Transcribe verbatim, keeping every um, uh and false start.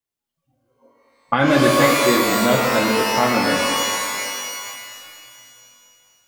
I'm a detective, not an astronomer.